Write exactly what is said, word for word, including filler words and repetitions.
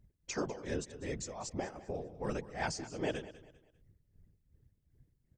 Turbo is to the exhaust manifold where the gas is emitted.